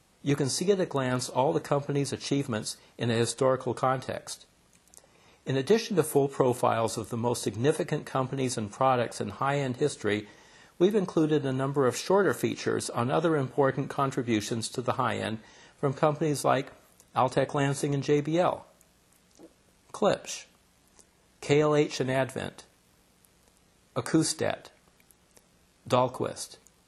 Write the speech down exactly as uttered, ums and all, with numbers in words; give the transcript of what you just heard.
You can see at a glance all the company's achievements in a historical context. In addition to full profiles of the most significant companies and products in high-end history, we've included a number of shorter features on other important contributions to the high-end from companies like Altec Lansing and J B L, Klipsch, K L H and Advent, Acoustat, Dahlquist,